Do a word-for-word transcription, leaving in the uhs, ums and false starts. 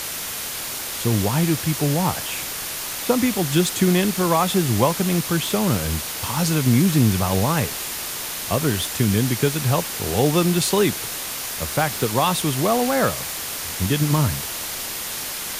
So why do people watch? Some people just tune in for Ross's welcoming persona and positive musings about life. Others tuned in because it helped lull them to sleep, a fact that Ross was well aware of and didn't mind.